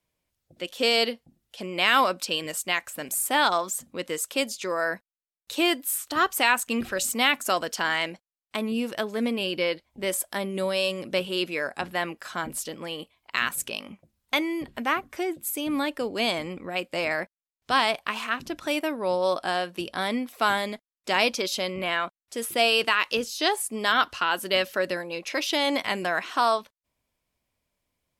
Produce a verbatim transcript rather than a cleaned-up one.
The kid can now obtain the snacks themselves with his kids drawer. Kid stops asking for snacks all the time, and you've eliminated this annoying behavior of them constantly asking. And that could seem like a win right there, but I have to play the role of the unfun dietitian now to say that it's just not positive for their nutrition and their health.